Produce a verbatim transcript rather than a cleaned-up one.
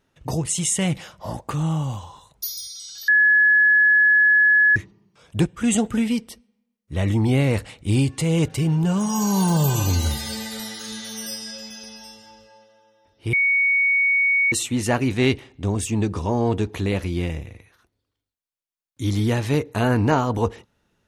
grossissait encore. De plus en plus vite, la lumière était énorme. Et je suis arrivé dans une grande clairière. Il y avait un arbre